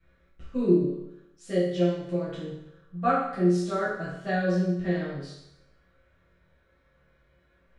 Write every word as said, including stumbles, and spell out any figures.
"Pooh!" said John Thornton. "Buck can start a thousand pounds."